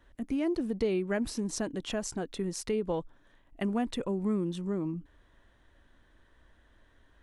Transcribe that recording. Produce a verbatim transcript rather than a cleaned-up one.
At the end of the day, Remsen sent the chestnut to his stable and went to Orun's room.